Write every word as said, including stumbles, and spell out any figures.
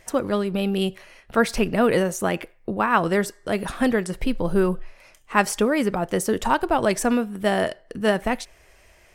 That's what really made me first take note is like, wow, there's like hundreds of people who have stories about this. So talk about like some of the, the effects.